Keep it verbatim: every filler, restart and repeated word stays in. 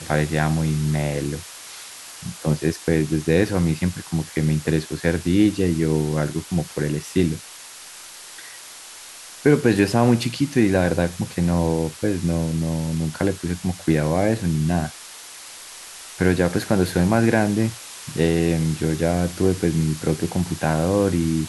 parecía muy melo. Entonces, pues desde eso a mí siempre como que me interesó ser D J o algo como por el estilo. Pero pues yo estaba muy chiquito y la verdad como que no, pues no, no, nunca le puse como cuidado a eso ni nada. Pero ya pues cuando estuve más grande, eh, yo ya tuve pues mi propio computador y